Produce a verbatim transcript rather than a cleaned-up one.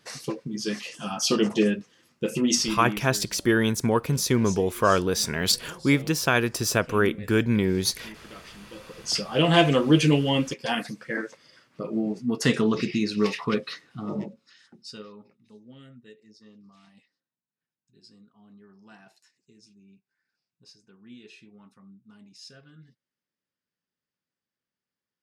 folk music uh, sort of did. The three C Ds. Podcast experience more consumable for our listeners, we've decided to separate good news. So I don't have an original one to kind of compare, but we'll we'll take a look at these real quick. Um, so the one that is in my is in on your left is the this is the reissue one from ninety-seven.